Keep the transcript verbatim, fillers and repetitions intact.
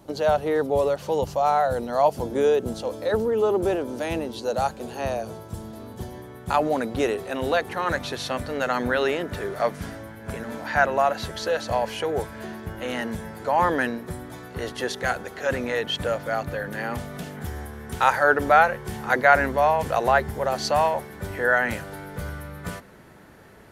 Out here, boy, they're full of fire and they're awful good, and so every little bit of advantage that I can have, I want to get it. And electronics is something that I'm really into. I've, you know, had a lot of success offshore, and Garmin has just got the cutting edge stuff out there now. I heard about it, I got involved, I liked what I saw, here I am.